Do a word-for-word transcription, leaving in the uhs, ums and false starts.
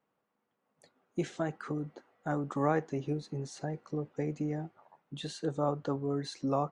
If I could, I would write a huge encyclopedia just about the words lock